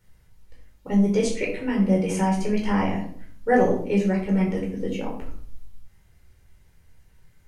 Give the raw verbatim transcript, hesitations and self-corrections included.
When the district commander decides to retire, Riddle is recommended for the job.